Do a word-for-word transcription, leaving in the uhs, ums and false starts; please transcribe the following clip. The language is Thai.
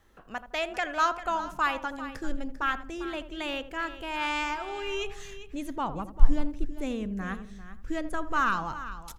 มาเต้นกันรอบกองไฟตอนกลางคืนเป็นปาร์ตี้เล็กๆอะแกอุ้ยนี่จะบอกว่าเพื่อนพี่เจมนะเพื่อนเจ้าบ่าวอะ